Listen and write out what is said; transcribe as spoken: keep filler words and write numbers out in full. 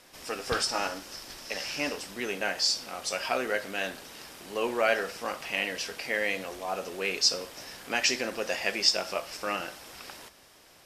for the first time, and it handles really nice. Uh, so I highly recommend lowrider front panniers for carrying a lot of the weight. So I'm actually going to put the heavy stuff up front